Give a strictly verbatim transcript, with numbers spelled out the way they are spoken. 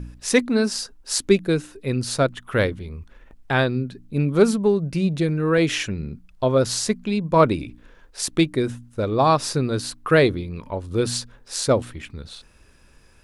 Sickness speaketh in such craving, and invisible degeneration of a sickly body speaketh the larcenous craving of this selfishness.